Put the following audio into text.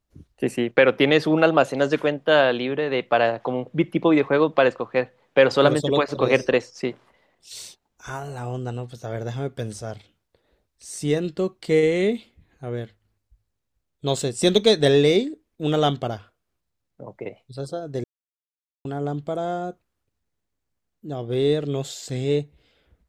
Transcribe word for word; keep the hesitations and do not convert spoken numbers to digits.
Sí, sí, pero tienes un almacén, haz de cuenta libre de para, como un vi- tipo videojuego para escoger, pero Pero solamente solo puedes escoger tres. tres, sí. Ah, la onda, no, pues a ver, déjame pensar. Siento que, a ver, no sé, siento que de ley una lámpara. Ok. O sea, esa de una lámpara, a ver, no sé.